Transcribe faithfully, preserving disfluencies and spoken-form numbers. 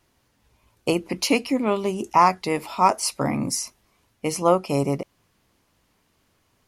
A particularly active hot springs is located